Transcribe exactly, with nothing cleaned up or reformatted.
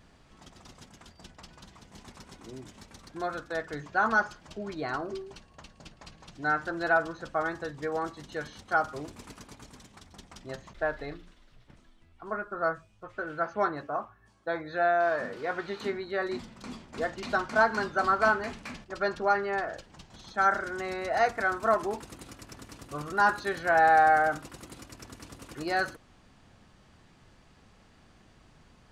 Może to jakoś zamaskuję. Na następny raz muszę pamiętać wyłączyć się z czatu. Niestety. A może to, za, to zasłonię to. Także jak będziecie widzieli jakiś tam fragment zamazany, ewentualnie czarny ekran w rogu, to znaczy, że jest